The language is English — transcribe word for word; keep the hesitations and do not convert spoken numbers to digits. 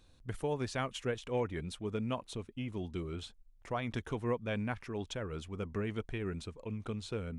Before this outstretched audience were the knots of evildoers, trying to cover up their natural terrors with a brave appearance of unconcern.